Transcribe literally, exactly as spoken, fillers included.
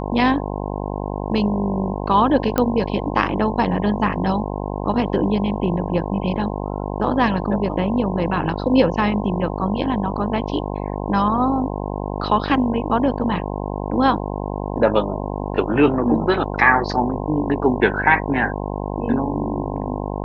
nhá. Mình có được cái công việc hiện tại đâu phải là đơn giản đâu, có phải tự nhiên em tìm được việc như thế đâu. Rõ ràng là công việc đấy nhiều người bảo là không hiểu sao em tìm được, có nghĩa là nó có giá trị, nó khó khăn mới có được cơ mà, đúng không? Dạ vâng, kiểu lương nó cũng ừ. rất là cao so với những cái công việc khác nha. Ừ. Nó